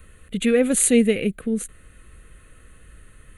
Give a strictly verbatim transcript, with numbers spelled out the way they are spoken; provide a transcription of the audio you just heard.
Did you ever see their equals?